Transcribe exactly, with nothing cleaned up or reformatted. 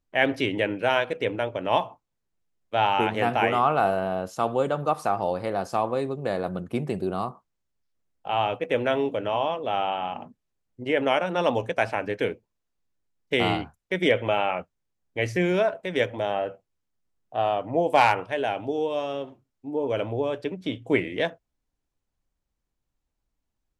em chỉ nhận ra cái tiềm năng của nó. Và Tiềm hiện năng của tại nó là so với đóng góp xã hội hay là so với vấn đề là mình kiếm tiền từ nó? à, cái tiềm năng của nó là như em nói đó, nó là một cái tài sản dự trữ. Thì À, cái việc mà ngày xưa á, cái việc mà à, mua vàng hay là mua mua gọi là mua chứng chỉ quỹ á,